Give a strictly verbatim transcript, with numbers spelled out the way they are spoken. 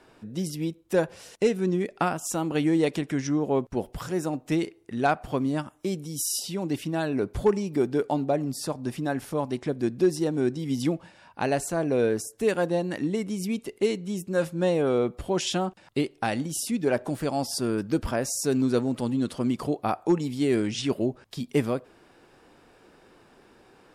dix-huit est venu à Saint-Brieuc il y a quelques jours pour présenter la première édition des finales Pro League de handball, une sorte de finale fort des clubs de deuxième division à la salle Stereden les dix-huit et dix-neuf mai prochains. Et à l'issue de la conférence de presse, nous avons tendu notre micro à Olivier Giraud qui évoque